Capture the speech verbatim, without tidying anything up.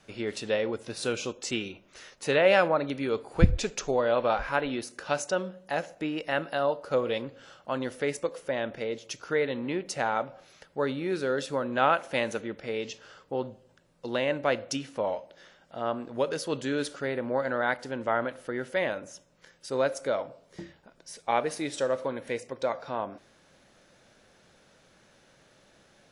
Here today with the Social T. Today I want to give you a quick tutorial about how to use custom F B M L coding on your Facebook fan page to create a new tab where users who are not fans of your page will land by default. Um, what this will do is create a more interactive environment for your fans. So let's go. So obviously you start off going to facebook dot com.